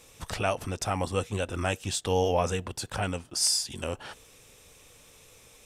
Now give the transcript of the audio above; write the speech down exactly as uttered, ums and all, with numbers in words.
clout from the time I was working at the Nike store, or I was able to kind of, you know,